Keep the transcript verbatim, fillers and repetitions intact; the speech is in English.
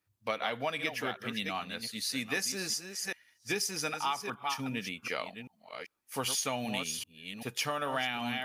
but I want to get your opinion on this. You see, this is this is an opportunity, Joe, for Sony to turn around